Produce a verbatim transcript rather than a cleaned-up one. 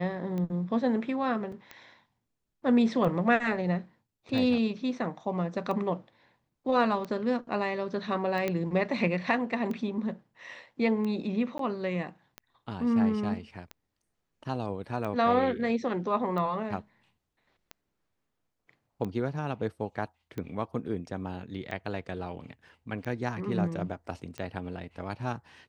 เออเพราะฉะนั้นพี่ว่ามันมันมีส่วนมากๆเลยนะที่ใช่ครับที่สังคมอาจจะกำหนดว่าเราจะเลือกอะไรเราจะทำอะไรหรือแม้แต่กระทั่งการพิมพ์อะยังมีอิทธิพลเลยอ่ะอ่าอืมใช่ใช่ครับถ้าเราถ้าเราไปแล้วในส่วนตัวของน้องอ่ะครับ ผมคิดว่าถ้าเราไปโฟกัสถึงว่าคนอื่นจะมารีแอคอะไรกับเราเนี่ยมันก็ยากอืที่เราจะแบบมตัดสินใจทำอะไรแต่ว่าถ้า